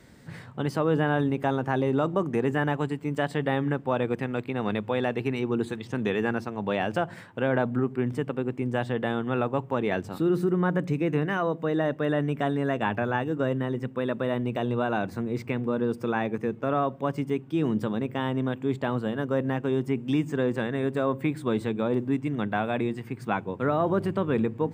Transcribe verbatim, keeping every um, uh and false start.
अनि सबैजनाले निकाल्न थाले। लगभग धेरैजनाको चाहिँ तिन चार सय डायमन्ड नै परेको थिएन, किनभने पहिलादेखि नै इभोल्युसन स्टोन धेरैजनासँग भइहाल्छ र एउटा ब्लू प्रिन्ट चाहिँ तपाईँको तिन चार सय डायमन्डमा लगभग परिहाल्छ। सुरु सुरुमा त ठिकै थियो होइन, अब पहिला पहिला निकाल्नेलाई घाटा लाग्यो, गैरनाले चाहिँ पहिला पहिला निकाल्नेवालाहरूसँग स्क्याम गर्यो जस्तो लागेको थियो। तर पछि चाहिँ के हुन्छ भने कहानीमा ट्विस्ट आउँछ होइन। गैरनाको यो चाहिँ ग्लिच रहेछ होइन, यो चाहिँ अब फिक्स भइसक्यो, अहिले दुई तिन घन्टा अगाडि यो चाहिँ फिक्स भएको। र अब चाहिँ तपाईँहरूले